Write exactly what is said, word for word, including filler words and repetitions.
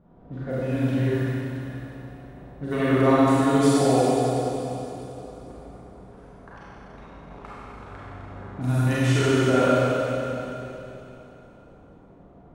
at the end here. We're going to go down through this hole. And then make sure that that